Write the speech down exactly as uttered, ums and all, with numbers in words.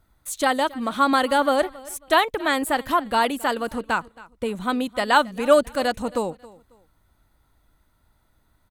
चालक महामार्गावर स्टंटमॅनसारखा गाडी चालवत होता तेव्हा मी त्याला विरोध करत होतो.